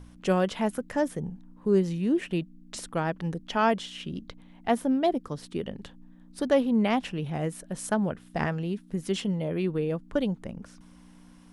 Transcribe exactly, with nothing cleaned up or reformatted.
George has a cousin who is usually described in the charge sheet as a medical student, so that he naturally has a somewhat family, physicianary way of putting things.